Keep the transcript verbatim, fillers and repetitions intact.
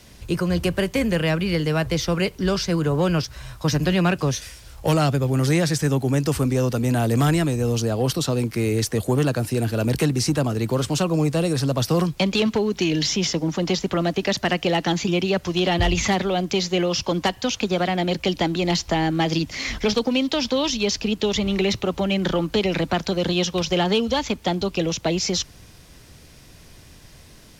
y con el que pretende reabrir el debate sobre los eurobonos. José Antonio Marcos. Hola, Pepa, buenos días. Este documento fue enviado también a Alemania a mediados de agosto. Saben que este jueves la canciller Angela Merkel visita Madrid. Corresponsal comunitaria, Griselda Pastor. En tiempo útil, sí, según fuentes diplomáticas, para que la Cancillería pudiera analizarlo antes de los contactos que llevarán a Merkel también hasta Madrid. Los documentos dos y escritos en inglés proponen romper el reparto de riesgos de la deuda, aceptando que los países